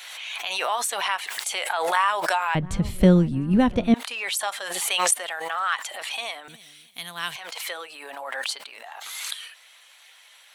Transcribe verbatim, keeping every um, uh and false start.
And you also have to allow God to fill you. You have to empty yourself of the things that are not of Him and allow Him to fill you in order to do that.